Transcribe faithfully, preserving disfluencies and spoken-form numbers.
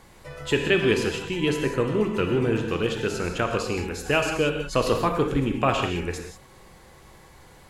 Ce trebuie să știi este că multă lume își dorește să înceapă să investească sau să facă primii pași în investiții.